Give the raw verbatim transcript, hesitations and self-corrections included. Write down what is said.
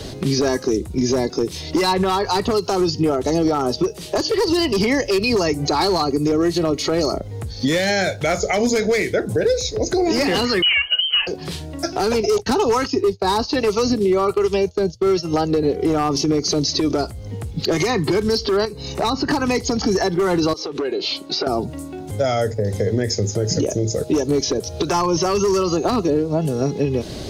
Exactly, exactly. Yeah, no, I, I totally thought it was New York, I'm gonna be honest. But that's because we didn't hear any, like, dialogue in the original trailer. Yeah, that's, I was like, wait, they're British? What's going on yeah, here? I was like, I mean, it kind of works it faster, and if it was in New York, it would have made sense, but it was in London, it, you know, obviously makes sense too, but again, good misdirect. It also kind of makes sense because Edgar Wright is also British, so... Ah, okay, okay, makes sense, makes sense. Yeah, yeah, makes sense. But that was, that was a little like, oh, okay, I know that.